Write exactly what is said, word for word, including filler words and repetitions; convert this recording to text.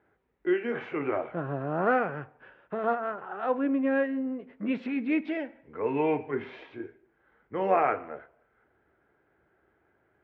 Иди сюда. Ага. А, а вы меня не съедите? Глупости. Ну ладно.